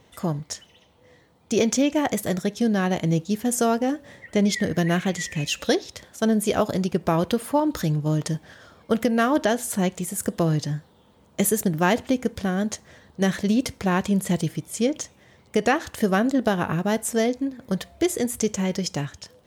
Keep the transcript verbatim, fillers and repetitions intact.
kommt. Die Integra ist ein regionaler Energieversorger, der nicht nur über Nachhaltigkeit spricht, sondern sie auch in die gebaute Form bringen wollte. Und genau das zeigt dieses Gebäude. Es ist mit Waldblick geplant, nach LEED Platin zertifiziert, gedacht für wandelbare Arbeitswelten und bis ins Detail durchdacht.